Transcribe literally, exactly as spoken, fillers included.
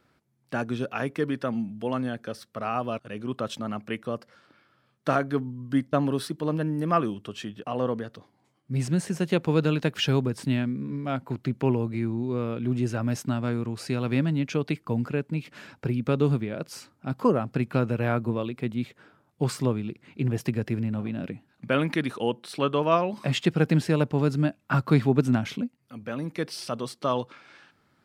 Takže aj keby tam bola nejaká správa rekrutačná napríklad, tak by tam Rusi podľa mňa nemali útočiť, ale robia to. My sme si zatiaľ povedali tak všeobecne, akú typológiu ľudí zamestnávajú Rusi, ale vieme niečo o tých konkrétnych prípadoch viac? Ako napríklad reagovali, keď ich oslovili investigatívni novinári? Bellingcat ich odsledoval. Ešte predtým si ale povedzme, ako ich vôbec našli? Bellingcat sa dostal